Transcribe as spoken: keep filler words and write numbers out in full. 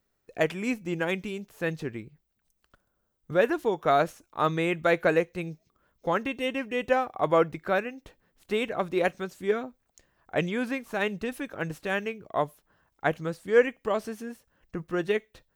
at least the nineteenth century. Weather forecasts are made by collecting quantitative data about the current state of the atmosphere and using scientific understanding of atmospheric processes to project